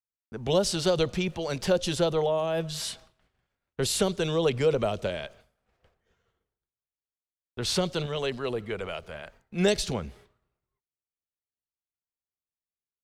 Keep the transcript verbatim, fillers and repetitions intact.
that blesses other people and touches other lives, there's something really good about that. There's something really, really good about that. Next one.